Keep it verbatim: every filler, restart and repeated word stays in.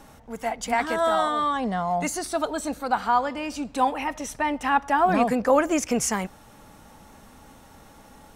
with that jacket, oh, though. Oh, I know. This is so, but listen, for the holidays, you don't have to spend top dollar. No. You can go to these consignment.